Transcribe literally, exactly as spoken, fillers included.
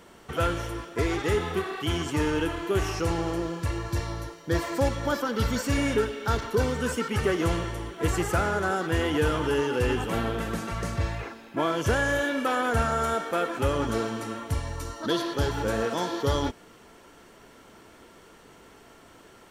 Et des tout petits yeux de cochon. Mais faut point fin difficile à cause de ces picaillons. Et c'est ça la meilleure des raisons. Moi j'aime bien la patelonne, mais je préfère encore